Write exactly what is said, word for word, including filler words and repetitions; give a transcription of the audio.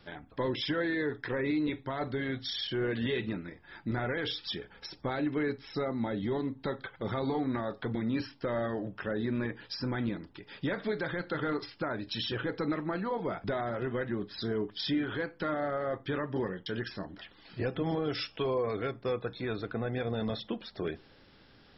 По ўсёй краіне падаюць Леніны. Нарэшце спальваецца маёнтак галоўнага камуніста Украіны Сыманенкі. Як вы да гэтага ставіцеся? Гэта нармалёва да рэвалюцыі? Ці гэта пераборы, Александр? Я думаю, што гэта такія заканамерныя наступствы,